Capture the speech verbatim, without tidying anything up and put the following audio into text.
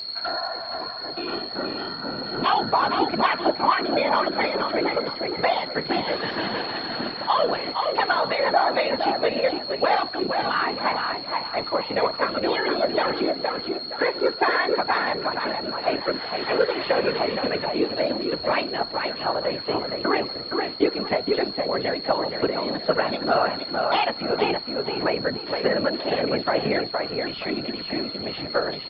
No, Bob, you cannot put marching on the train on the street. Bad for teachers. Always. Hello there, hello there, Chief here. Welcome, well, I have. Of course, you know what time of year it is, don't you? Don't you? Christmas time, time, time, apron. And we're going to show you how you can make a few things to brighten up right holiday season. For instance, you can take just ordinary colors, put it in a ceramic mug, add a few of these, a few of these flavored cinnamon candies right here, right here. Be sure you get your shoes and mission first.